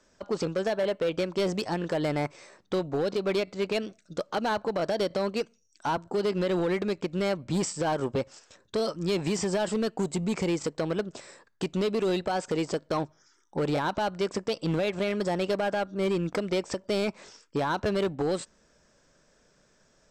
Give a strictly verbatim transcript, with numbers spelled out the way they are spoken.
आपको सिंपल सा पहले पेटीएम कैश भी अर्न कर लेना है। तो बहुत ही बढ़िया ट्रिक है। तो अब मैं आपको बता देता हूँ कि आपको देख मेरे वॉलेट में कितने हैं, बीस हज़ार रुपये। तो ये बीस हज़ार से मैं कुछ भी खरीद सकता हूँ, मतलब कितने भी रॉयल पास खरीद सकता हूँ। और यहाँ पे आप देख सकते हैं इनवाइट फ्रेंड में जाने के बाद आप मेरी इनकम देख सकते हैं। यहाँ पे मेरे बॉस